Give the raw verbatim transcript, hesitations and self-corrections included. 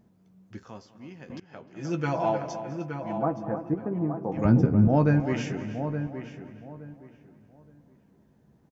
Because we had to help Isabel out, Isabel we might have taken him for granted more than we should. More than we should. More than we should.